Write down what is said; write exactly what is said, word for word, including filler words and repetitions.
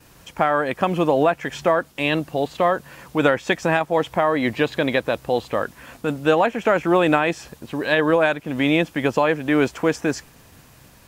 Power. It comes with electric start and pull start. With our six and a half horsepower, you're just going to get that pull start. The, the electric start is really nice. It's a real added convenience because all you have to do is twist this